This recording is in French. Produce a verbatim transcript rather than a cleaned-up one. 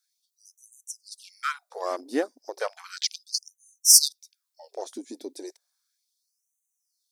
Ce qui est mal pour un bien en termes de management. On pense tout de suite au télétravail.